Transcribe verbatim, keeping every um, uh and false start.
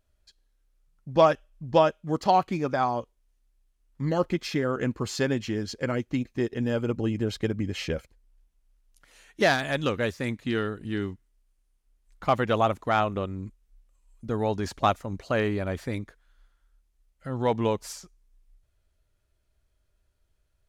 But but we're talking about market share and percentages, and I think that inevitably there's going to be the shift. Yeah, and look, I think you're you covered a lot of ground on the role this platform play, and I think Roblox